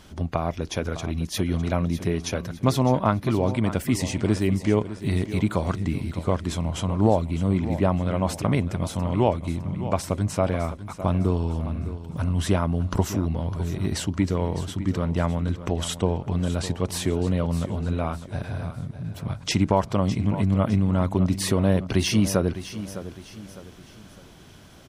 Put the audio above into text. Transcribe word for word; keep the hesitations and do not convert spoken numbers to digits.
pomparle, eccetera, cioè l'inizio io Milano di te, eccetera. Ma sono anche luoghi metafisici, per esempio eh, i ricordi. I ricordi sono, sono luoghi, noi li viviamo nella nostra mente, ma sono luoghi. Basta pensare a, a quando annusiamo un profumo e, e subito, subito andiamo nel posto o nella situazione o, o nella eh, insomma, ci riportano in, in, una, in una condizione precisa del